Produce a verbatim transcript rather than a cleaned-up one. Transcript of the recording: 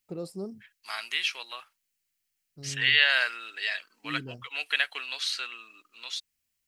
كده اصلا. ما عنديش والله. بس امم هي ال... يعني بقول لك تقيلة. ممكن ممكن اكل نص ال... نص